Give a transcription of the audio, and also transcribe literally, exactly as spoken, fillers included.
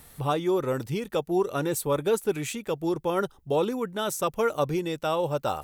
ભાઈઓ રણધીર કપૂર અને સ્વર્ગસ્થ રિષિ કપૂર પણ બોલિવૂડના સફળ અભિનેતાઓ હતા.